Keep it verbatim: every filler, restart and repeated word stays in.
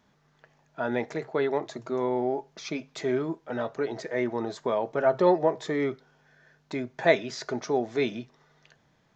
and then click where you want to go, sheet two, and I'll put it into A one as well. But I don't want to do paste, control V.